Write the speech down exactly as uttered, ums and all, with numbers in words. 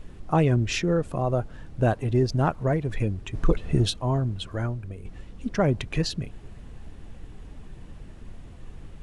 I am sure, father, that it is not right of him to put his arms round me. He tried to kiss me.